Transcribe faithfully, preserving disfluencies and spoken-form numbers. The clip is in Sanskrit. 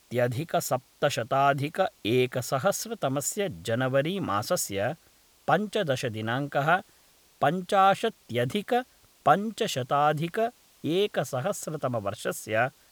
सप्तत्यधिकसप्तशताधिक एकसहस्रतमस्य जनवरी मासस्य पञ्चदशदिनाङ्कः पञ्चाशत्यधिकपञ्चशताधिक एकसहस्रतमवर्षस्य